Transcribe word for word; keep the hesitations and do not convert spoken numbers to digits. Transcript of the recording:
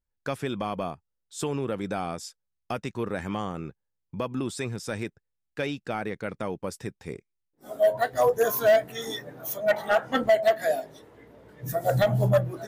कफिल बाबा, सोनू रविदास, अतिकुर रहमान, बबलू सिंह सहित कई कार्यकर्ता उपस्थित थे। बैठक का उद्देश्य है कि संगठनात्मक बैठक है। आज संगठन को मजबूती